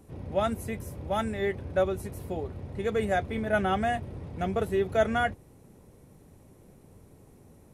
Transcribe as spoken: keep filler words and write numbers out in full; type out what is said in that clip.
One six one eight double six four. ठीक है भाई, हैप्पी मेरा नाम है, नंबर सेव करना।